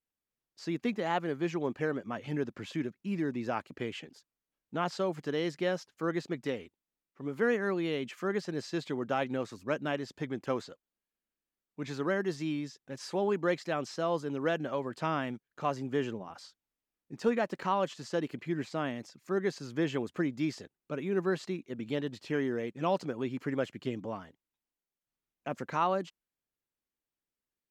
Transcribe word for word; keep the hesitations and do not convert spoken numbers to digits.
So you'd think that having a visual impairment might hinder the pursuit of either of these occupations. Not so for today's guest, Fergus McDade. From a very early age, Fergus and his sister were diagnosed with retinitis pigmentosa, which is a rare disease that slowly breaks down cells in the retina over time, causing vision loss. Until he got to college to study computer science, Fergus's vision was pretty decent, but at university, it began to deteriorate, and ultimately, he pretty much became blind. After college,